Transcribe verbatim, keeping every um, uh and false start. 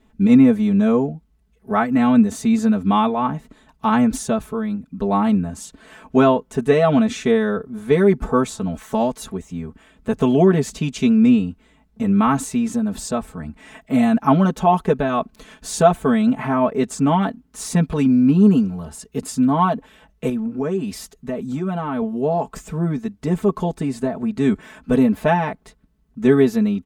Many of you know, right now in this season of my life, I am suffering blindness. Well, today I want to share very personal thoughts with you that the Lord is teaching me in my season of suffering. And I want to talk about suffering, how it's not simply meaningless. It's not a waste that you and I walk through the difficulties that we do. But in fact, there is an